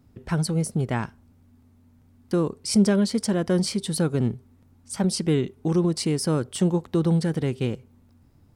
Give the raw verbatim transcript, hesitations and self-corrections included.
방송했습니다. 또 신장을 실찰하던 시 주석은 삼십 일 우르무치에서 중국 노동자들에게